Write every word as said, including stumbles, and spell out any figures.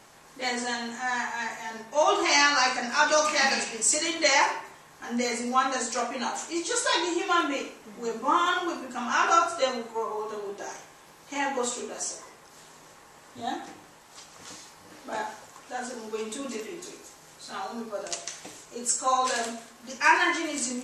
There's an, uh, an old hair, like an adult hair that's been sitting there, and there's one that's dropping out. It's just like the human being. We're born, we become adults, then we grow older, we die. Hair goes through that cycle. Yeah? But that's I'm going too deep into it. So I won't bother. It's called, um, the anagen is in